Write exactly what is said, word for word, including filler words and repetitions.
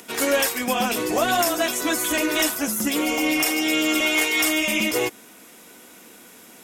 For everyone, whoa, that's missing is the sea.